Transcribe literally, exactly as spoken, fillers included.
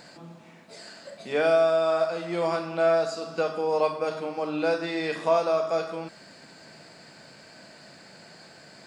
يا أيها الناس اتقوا ربكم الذي خلقكم